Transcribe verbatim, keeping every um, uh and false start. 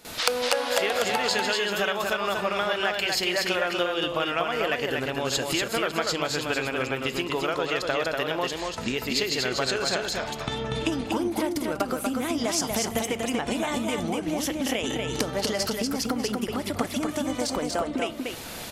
Ciertos grises hoy en Zaragoza en una jornada en la que se irá aclarando el panorama y en la que tendremos cierto. Las máximas esperan en los veinticinco grados y hasta ahora tenemos dieciséis en el Paseo de Sagasta. Encuentra tu nueva cocina en las ofertas de primavera de Muebles Rey. Todas las cocinas con veinticuatro por ciento de descuento.